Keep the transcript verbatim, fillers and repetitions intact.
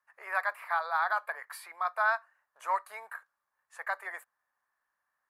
Είδα κάτι χαλαρά τρεξίματα, τζόκινγκ, σε κάτι ρυθμό.